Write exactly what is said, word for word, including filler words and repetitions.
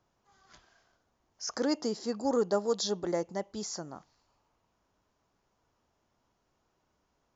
скрытые фигуры да вот же блядь написано